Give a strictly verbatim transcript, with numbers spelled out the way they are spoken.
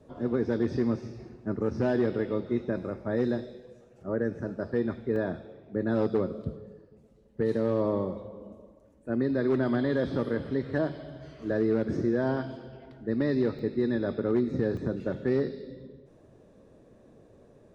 Después ya lo hicimos en Rosario, en Reconquista, en Rafaela, ahora en Santa Fe nos queda Venado Tuerto. Pero también de alguna manera eso refleja la diversidad de medios que tiene la provincia de Santa Fe